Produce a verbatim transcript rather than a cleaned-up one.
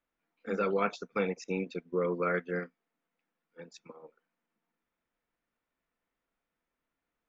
as I watch the planet seem to grow larger and smaller.